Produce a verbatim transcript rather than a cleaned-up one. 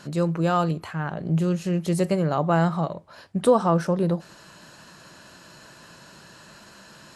你就不要理他，你就是直接跟你老板好，你做好手里的